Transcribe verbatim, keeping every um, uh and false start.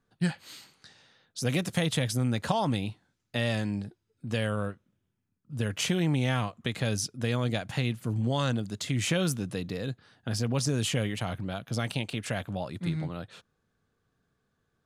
Yeah. So they get the paychecks, and then they call me, and they're they're chewing me out because they only got paid for one of the two shows that they did. And I said, "What's the other show you're talking about? Because I can't keep track of all you people." Mm-hmm. And they're like,